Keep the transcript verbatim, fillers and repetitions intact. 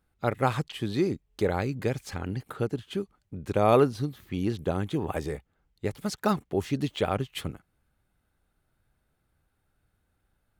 راحت چھ ز کرایہ گر ژھانڈنہٕ خٲطرٕ چھ درالٕز ہنٛد فیس ڈانچہٕ واضح، یتھ منٛز کانٛہہ پوشیدہ چارج چھنہٕ۔